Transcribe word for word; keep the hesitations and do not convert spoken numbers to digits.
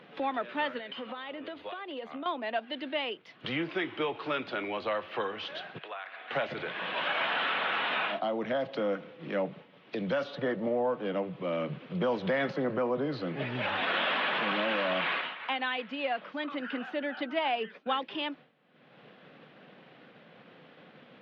Former president provided the funniest moment of the debate. Do you think Bill Clinton was our first black president? I would have to, you know, investigate more, you know, uh, Bill's dancing abilities and, you know... Uh... An idea Clinton considered today while camp...